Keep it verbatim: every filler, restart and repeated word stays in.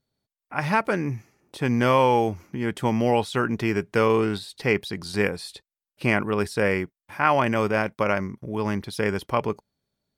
I happen to know, you know, to a moral certainty that those tapes exist. Can't really say how I know that, but I'm willing to say this publicly.